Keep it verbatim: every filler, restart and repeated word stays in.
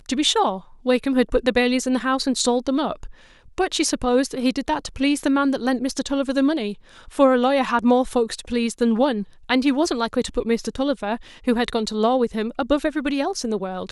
To be sure, Wakem had put the Baileys in the house and sold them up, but she supposed that he did that to please the man that lent Mister Tulliver the money, for a lawyer had more folks to please than one, and he wasn't likely to put Mister Tulliver, who had gone to law with him, above everybody else in the world.